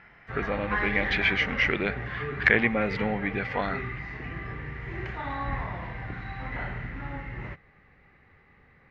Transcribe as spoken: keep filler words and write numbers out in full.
بزنن و بگن چششون شده. خیلی مظلوم و بی‌دفاعن.